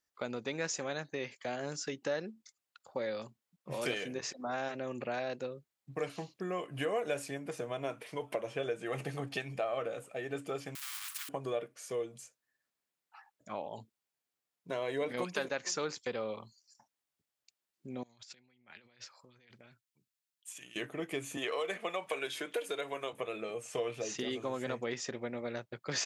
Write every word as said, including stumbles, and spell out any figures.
Cuando tenga semanas de descanso y tal, juego. O el fin Sí. de semana, un rato. Por ejemplo, yo la siguiente semana tengo parciales, igual tengo ochenta horas. Ayer estoy haciendo jugando Dark Souls. Oh, No, igual me gusta el contra. Dark Souls, pero no soy muy malo para esos juegos, de verdad. Sí, yo creo que sí. O eres bueno para los shooters o eres bueno para los Souls. Sí, como que no podéis ser bueno para las dos cosas.